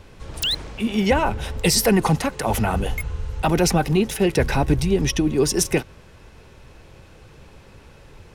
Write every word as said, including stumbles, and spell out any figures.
Ja, es ist eine Kontaktaufnahme. Aber das Magnetfeld der Carpe Diem Studios ist gerade...